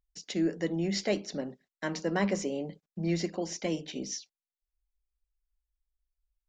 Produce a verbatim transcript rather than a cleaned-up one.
to "The New Statesman" and the magazine "Musical Stages".